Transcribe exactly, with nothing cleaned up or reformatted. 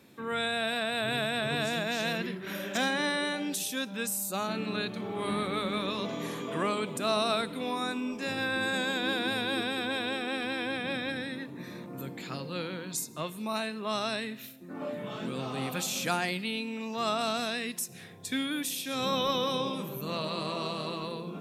Red, and should this sunlit world grow dark one day, the colors of my life will leave a shining light to show the